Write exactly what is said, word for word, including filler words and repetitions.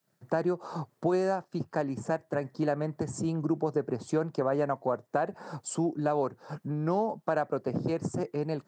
pueda fiscalizar tranquilamente sin grupos de presión que vayan a coartar su labor, no para protegerse en el